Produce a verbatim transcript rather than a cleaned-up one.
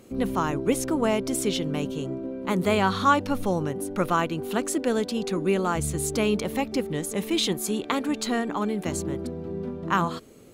Signify risk-aware decision-making, and they are high performance, providing flexibility to realize sustained effectiveness, efficiency, and return on investment. Our